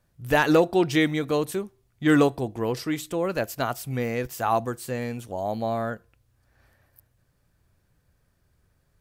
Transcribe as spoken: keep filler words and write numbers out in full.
that local gym you go to, your local grocery store that's not Smith's, Albertsons, Walmart,